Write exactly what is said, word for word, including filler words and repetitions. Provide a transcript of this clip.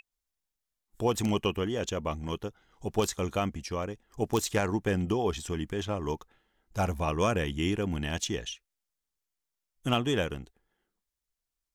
Poți mototoli acea bancnotă, o poți călca în picioare, o poți chiar rupe în două și să o lipești la loc, dar valoarea ei rămâne aceeași. În al doilea rând,